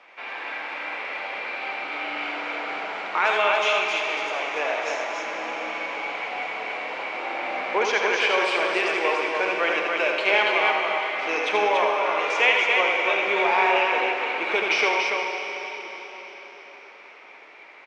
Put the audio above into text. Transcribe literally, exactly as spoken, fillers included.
I love cheesy things like this. I wish I could have showed you at Disney World, you couldn't bring the, the camera to the tour. Instead you couldn't, then you had it, and you couldn't show, show.